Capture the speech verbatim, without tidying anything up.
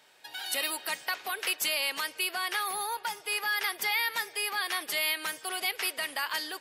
చెరువు కట్ట పొంటిచే మంతివానం బంతివానం చే మంతివానం చే మంతులు దెంపి దండ అల్లు